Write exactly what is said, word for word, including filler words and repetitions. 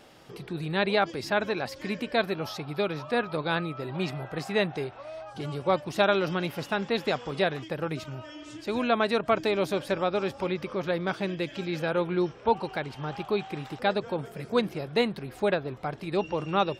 Multitudinaria a pesar de las críticas de los seguidores de Erdogan y del mismo presidente, quien llegó a acusar a los manifestantes de apoyar el terrorismo. Según la mayor parte de los observadores políticos, la imagen de Kılıçdaroğlu, poco carismático y criticado con frecuencia dentro y fuera del partido por no adoptar